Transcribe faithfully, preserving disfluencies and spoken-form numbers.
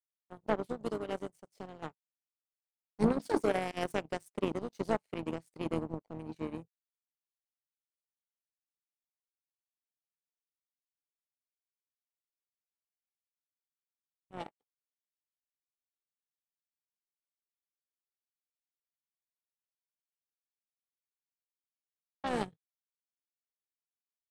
ho dato subito quella sensazione là. E non so se è, se è gastrite, tu ci soffri di gastrite comunque, mi dicevi. Eh, eh,